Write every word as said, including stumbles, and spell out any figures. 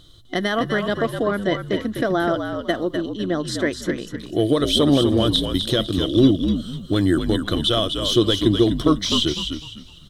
And that'll bring up a form that they can fill out that will be emailed straight to me. Well, what if someone wants to be kept in the loop when your book comes out so they can go purchase it?